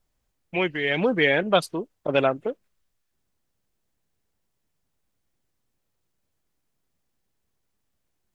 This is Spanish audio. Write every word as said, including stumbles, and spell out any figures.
Muy bien, muy bien. Vas tú, adelante.